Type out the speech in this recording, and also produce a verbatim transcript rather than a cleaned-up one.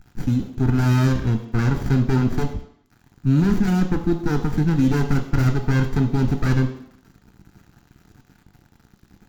tý turnaje Players Championship. Možná pokud to všechno vyjde, tak právě Players Championship a jeden